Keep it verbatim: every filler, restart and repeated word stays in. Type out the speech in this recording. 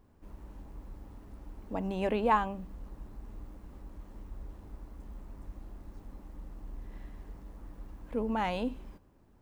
วันนี้หรือยังรู้ไหม